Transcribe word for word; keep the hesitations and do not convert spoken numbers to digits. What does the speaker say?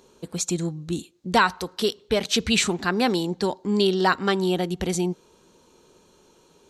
questi dubbi, dato che percepisce un cambiamento nella maniera di presentare.